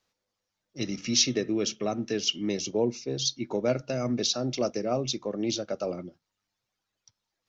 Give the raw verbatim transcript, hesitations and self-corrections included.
Edifici de dues plantes més golfes i coberta amb vessants laterals i cornisa catalana.